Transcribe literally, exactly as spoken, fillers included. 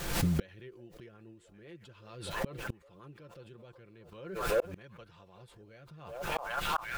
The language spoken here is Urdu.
بحر اوقیانوس میں جہاز پر طوفان کا تجربہ کرنے پر میں بدحواس ہو گیا تھا۔